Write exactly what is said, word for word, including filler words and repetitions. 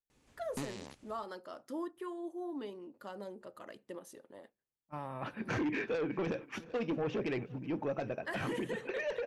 新幹線はなんか東京方面かなんかから行ってますよね。ああ、ごめんなさい。太いて申し訳ない。よくわかんなかった。